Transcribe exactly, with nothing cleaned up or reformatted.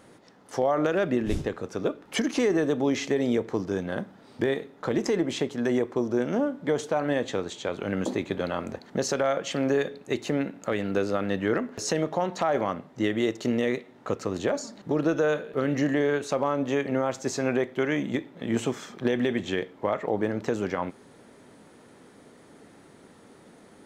fuarlara birlikte katılıp Türkiye'de de bu işlerin yapıldığını ve kaliteli bir şekilde yapıldığını göstermeye çalışacağız önümüzdeki dönemde. Mesela şimdi Ekim ayında zannediyorum Semicon Taiwan diye bir etkinliğe katılacağız. Burada da öncülüğü Sabancı Üniversitesi'nin rektörü Yusuf Leblebici var. O benim tez hocam.